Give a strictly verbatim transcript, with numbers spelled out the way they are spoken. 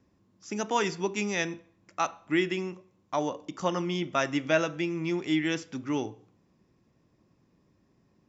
Singapore is working and upgrading our economy by developing new areas to grow